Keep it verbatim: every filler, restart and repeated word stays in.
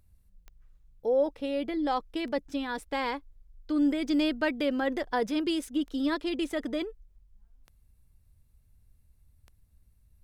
ओह् खेढ लौह्के बच्चें आस्तै ऐ। तुं'दे जनेह् बड्डे मर्द अजें बी इसगी कि'यां खेढी सकदे न?